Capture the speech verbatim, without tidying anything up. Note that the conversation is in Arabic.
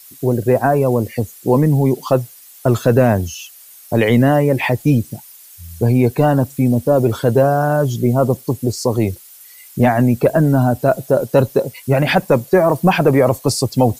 والرعاية والحفظ، ومنه يؤخذ الخداج، العناية الحثيثة، فهي كانت في مثاب الخداج لهذا الطفل الصغير، يعني كأنها ت... ت... ترت... يعني حتى بتعرف ما حدا بيعرف قصة موت